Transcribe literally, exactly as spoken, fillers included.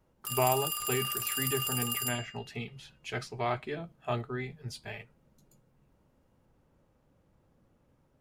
Kubala played for three different international teams: Czechoslovakia, Hungary, and Spain.